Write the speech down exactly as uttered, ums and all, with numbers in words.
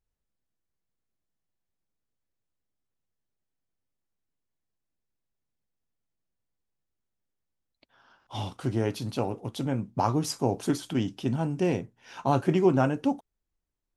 아, 그게 진짜 어- 어쩌면 막을 수가 없을 수도 있긴 한데, 아, 그리고 나는 또